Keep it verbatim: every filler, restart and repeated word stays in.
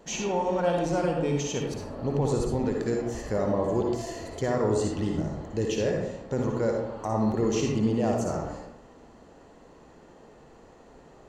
și o realizare de excepție. Nu pot să spun decât că am avut chiar o zi plină. De ce? Pentru că am reușit dimineața